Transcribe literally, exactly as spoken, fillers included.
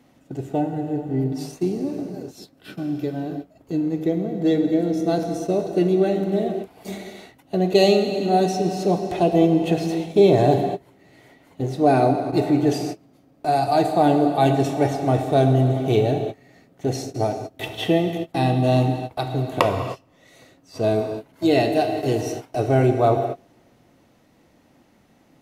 For the five hundred root seal, let's try and get out in the camera. There we go, it's nice and soft anyway in there. And again, nice and soft padding just here as well. If you just, uh, I find I just rest my phone in here, just like ka-chink, and then up and close. So yeah, that is a very well